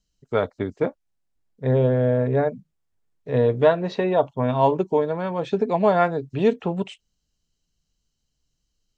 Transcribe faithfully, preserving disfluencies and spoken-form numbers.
bir aktivite. Ee, yani e, ben de şey yaptım. Yani aldık oynamaya başladık ama yani bir topu